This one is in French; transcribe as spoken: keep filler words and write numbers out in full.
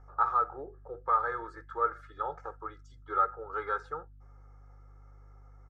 Arago comparait aux étoiles filantes la politique de la congrégation.